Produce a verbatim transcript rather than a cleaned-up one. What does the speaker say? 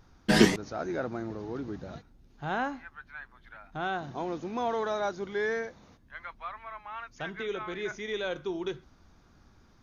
இந்த சாதிகார பையன் கூட ஓடி போயிட்டா. அவங்கள சும்மா விட கூடாதா சொல்லி எங்க பரம்பரமான சன் டிவில பெரிய சீரியலா எடுத்து விடு.